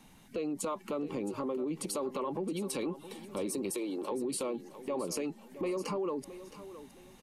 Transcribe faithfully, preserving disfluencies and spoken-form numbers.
定習近平係咪會接受特朗普嘅邀請？喺星期四嘅研討會上，丘文升未有透露。